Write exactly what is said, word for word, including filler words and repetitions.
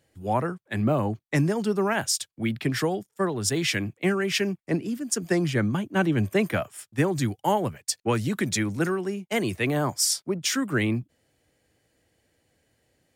water, and mow, and they'll do the rest. Weed control, fertilization, aeration, and even some things you might not even think of. They'll do all of it, while you can do literally anything else. With TruGreen,